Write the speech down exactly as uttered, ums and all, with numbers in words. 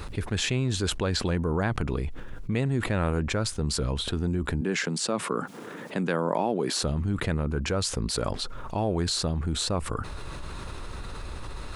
If machines displace labor rapidly, men who cannot adjust themselves to the new conditions suffer, and there are always some who cannot adjust themselves, always some who suffer.